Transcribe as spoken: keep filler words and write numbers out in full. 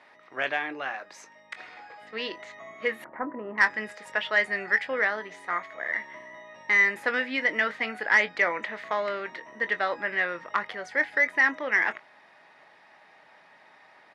Red Iron Labs. Sweet. His company happens to specialize in virtual reality software. And some of you that know things that I don't have followed the development of Oculus Rift, for example, and are up